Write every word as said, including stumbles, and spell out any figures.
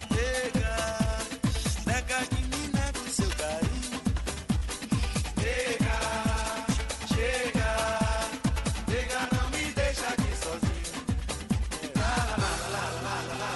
Pega, pega de mina com seu carinho. Pega, chega, pega, não me deixa aqui sozinho.